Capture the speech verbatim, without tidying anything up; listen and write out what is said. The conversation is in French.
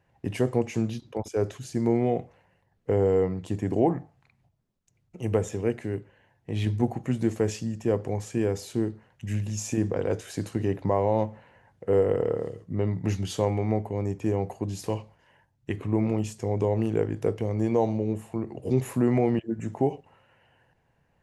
Et tu vois, quand tu me dis de penser à tous ces moments euh, qui étaient drôles, et bah c'est vrai que j'ai beaucoup plus de facilité à penser à ceux du lycée, bah là, tous ces trucs avec Marin, euh, même je me souviens un moment quand on était en cours d'histoire et que Lomon il s'était endormi, il avait tapé un énorme ronfle- ronflement au milieu du cours.